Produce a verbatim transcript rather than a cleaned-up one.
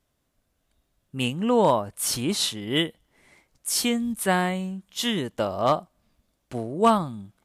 名落其实，千哉至德，不忘